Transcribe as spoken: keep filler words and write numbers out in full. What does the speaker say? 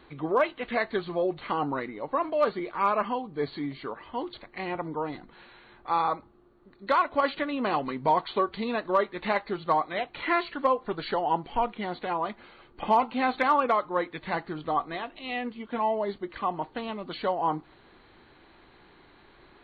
Great Detectives of Old Time Radio. From Boise, Idaho, this is your host, Adam Graham. Um, got a question? Email me, box thirteen at great detectives dot net. Cast your vote for the show on Podcast Alley, podcast alley dot great detectives dot net, and you can always become a fan of the show on